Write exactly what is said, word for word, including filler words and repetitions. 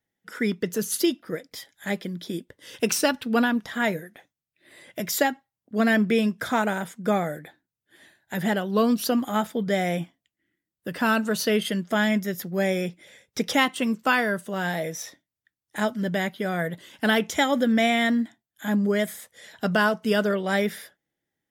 creep. It's a secret I can keep, except when I'm tired, except when I'm being caught off guard. I've had a lonesome, awful day. The conversation finds its way to catching fireflies out in the backyard, and I tell the man I'm with about the other life,